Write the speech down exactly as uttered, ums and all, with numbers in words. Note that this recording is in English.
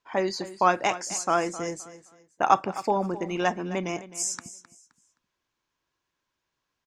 composed of five exercises that are performed within eleven minutes.